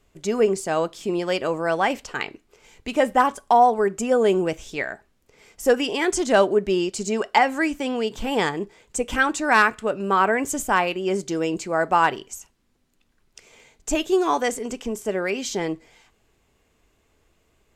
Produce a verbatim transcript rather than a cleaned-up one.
doing so accumulate over a lifetime, because that's all we're dealing with here. So the antidote would be to do everything we can to counteract what modern society is doing to our bodies. Taking all this into consideration,